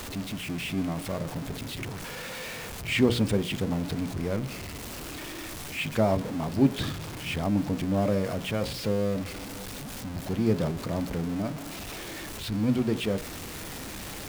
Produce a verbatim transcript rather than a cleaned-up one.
competiții și în afara competițiilor. Și eu sunt fericit că m-am întâlnit cu el și că am avut și am în continuare această bucurie de a lucra împreună. Sunt mândru de ceea